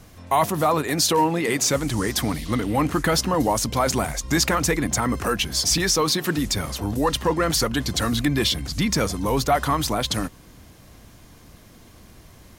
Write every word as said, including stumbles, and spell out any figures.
Offer valid in-store only eight seven to eight twenty. Limit one per customer while supplies last. Discount taken in time of purchase. See associate for details. Rewards program subject to terms and conditions. Details at lowes dot com slash term.